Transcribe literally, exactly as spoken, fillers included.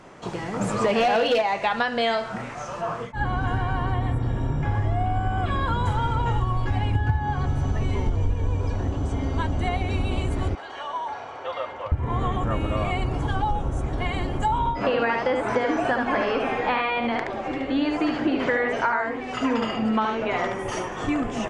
He does? He's like, oh yeah, I got my milk. Okay, we're at this dim sum place, and these sea creatures are humongous. Huge.